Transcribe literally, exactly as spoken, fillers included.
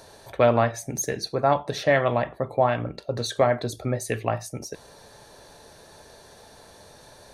Software licenses without the share-alike requirement are described as permissive licenses.